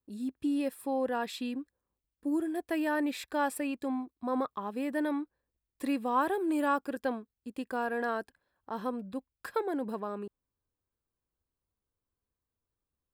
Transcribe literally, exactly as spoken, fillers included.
E P F O राशिं पूर्णतया निष्कासयितुं मम आवेदनं त्रिवारं निराकृतम् इति कारणात् अहं दुःखम् अनुभवामि।